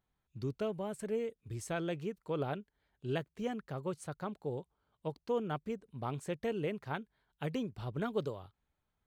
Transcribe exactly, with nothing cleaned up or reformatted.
ᱫᱩᱛᱟᱵᱟᱥ ᱨᱮ ᱵᱷᱤᱥᱟ ᱞᱟᱹᱜᱤᱫ ᱠᱳᱞᱟᱱ ᱞᱟᱹᱠᱛᱤᱭᱟᱱ ᱠᱟᱜᱚᱡᱽ ᱥᱟᱠᱟᱢ ᱠᱚ ᱚᱠᱛᱚ ᱱᱟᱹᱯᱤᱛ ᱵᱟᱝ ᱥᱮᱴᱮᱨ ᱞᱮᱱ ᱠᱷᱟᱱ ᱟᱹᱰᱤᱧ ᱵᱷᱟᱵᱽᱱᱟ ᱜᱚᱫᱚᱜᱼᱟ ᱾